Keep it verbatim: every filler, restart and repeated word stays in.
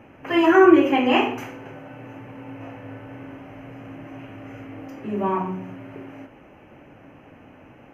तो यहाँ हम लिखेंगे इवाम।